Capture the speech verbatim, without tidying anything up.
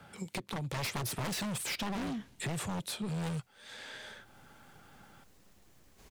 Es gibt auch ein paar Schwarz-Weiß-Hersteller. Mhm. Ilford, äh,